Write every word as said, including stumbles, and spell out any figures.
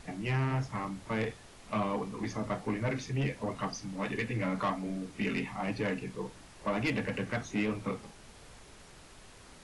ikannya sampai uh, untuk wisata kuliner di sini lengkap semua, jadi tinggal kamu pilih aja gitu. Apalagi dekat-dekat sih untuk